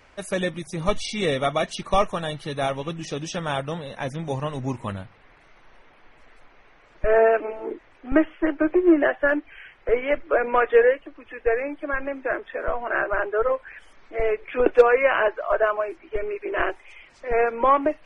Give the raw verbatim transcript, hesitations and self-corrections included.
سلبریتی ها چیه و باید چی کار کنن که در واقع دوشا دوش مردم از این بحران عبور کنن؟ مثل ببینین اصلا یه ماجرایی که وجود داره این که من نمیدونم چرا هنرمندا رو جدای از آدمای دیگه میبینن. ما مثل